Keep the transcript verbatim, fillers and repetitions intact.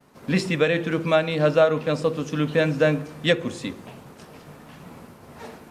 لیستی بەرەی تورکمانی هەزار و پێنج سەد و چل و پێنج دەنگ یەک کورسی